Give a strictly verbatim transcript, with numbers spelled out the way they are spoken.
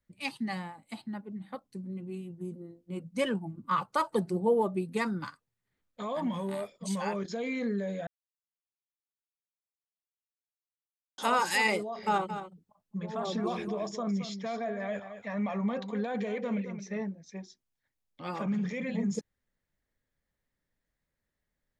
احنا احنا بنحط بن- بي- بنديلهم اعتقد وهو بيجمع. اه، ما انا هو مش ما هو عارفه. زي ال- يعني مش اه اصلا اه لوحده. اه ما هو ينفعش بي لوحده اصلا يشتغل، يعني المعلومات كلها جايبها من الانسان اساسا، اه فمن غير الانسان. ممكن